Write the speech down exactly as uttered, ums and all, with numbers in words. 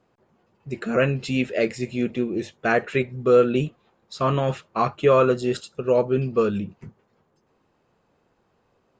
The current chief executive is Patrick Birley, son of archaeologist Robin Birley.